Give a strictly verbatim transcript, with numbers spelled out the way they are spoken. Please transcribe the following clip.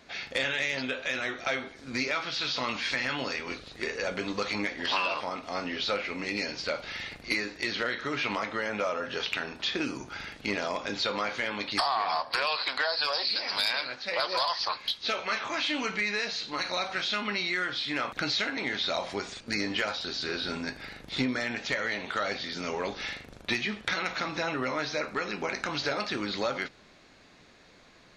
And and and I, I the emphasis on family, which I've been looking at your stuff on, on your social media and stuff, is is very crucial. My granddaughter just turned two, you know, and so my family keeps. Ah, oh, Bill, congratulations, yeah, man! That's what, awesome. So my question would be this, Michael: after so many years, you know, concerning yourself with the injustices and the humanitarian crises in the world, did you kind of come down to realize that really what it comes down to is love your